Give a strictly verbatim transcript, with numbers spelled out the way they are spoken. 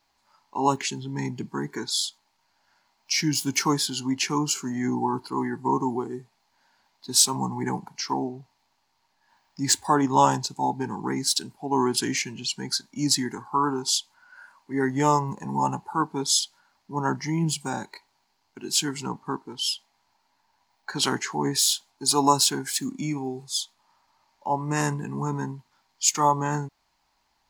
Elections made to break us. Choose the choices we chose for you, or throw your vote away to someone we don't control. These party lines have all been erased, and polarization just makes it easier to hurt us. We are young and want a purpose, we want our dreams back, but it serves no purpose. 'Cause our choice is a lesser of two evils. All men and women, straw men,